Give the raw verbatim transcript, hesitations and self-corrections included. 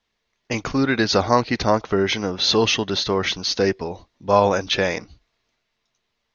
Included is a honky-tonk version of Social Distortion's staple, Ball and Chain.